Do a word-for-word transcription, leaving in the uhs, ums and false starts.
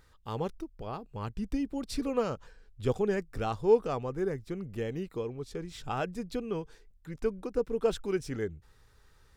আমার তো পা মাটিতেই পড়ছিল না যখন এক গ্রাহক আমাদের একজন জ্ঞানী কর্মচারীর সাহায্যের জন্য কৃতজ্ঞতা প্রকাশ করেছিলেন।